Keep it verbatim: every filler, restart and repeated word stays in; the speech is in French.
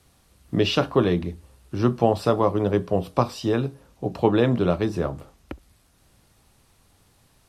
Mes chers collègues, je pense avoir une réponse partielle au problème de la réserve.